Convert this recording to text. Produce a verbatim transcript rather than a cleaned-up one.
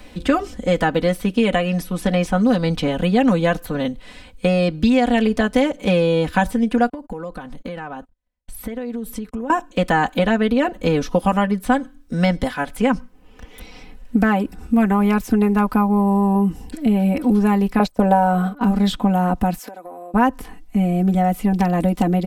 eta bereziki eragin zuzena izan du hementxe herrian Oiartzunen. E, bi errealitate e, jartzen ditulako kolokan, erabat. Zero hiru ziklua eta eraberian e, Eusko Jaurlaritzan menpe jartzia. Bai, bueno, Oiartzunen daukagu e, udal ikastola aurreskola partzuergo bat, e, mila bederatziehun eta laurogeita